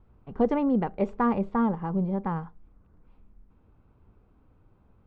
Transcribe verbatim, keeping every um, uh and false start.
เขาจะไม่มีแบบเอสตาเอสตาเหรอคะคุณชิตา